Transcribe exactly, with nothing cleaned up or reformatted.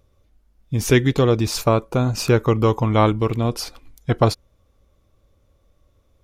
In seguito alla disfatta si accordò con l'Albornoz e passò